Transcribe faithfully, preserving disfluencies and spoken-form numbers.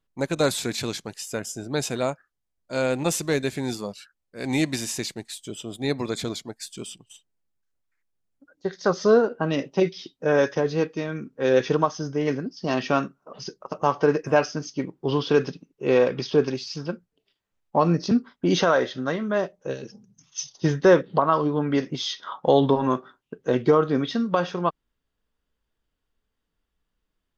Ne kadar süre çalışmak istersiniz? Mesela e, nasıl bir hedefiniz var? E, niye bizi seçmek istiyorsunuz? Niye burada çalışmak istiyorsunuz? Açıkçası hani tek e, tercih ettiğim e, firma siz değildiniz. Yani şu an takdir edersiniz ki uzun süredir e, bir süredir işsizim. Onun için bir iş arayışındayım ve e, sizde bana uygun bir iş olduğunu e, gördüğüm için başvurmak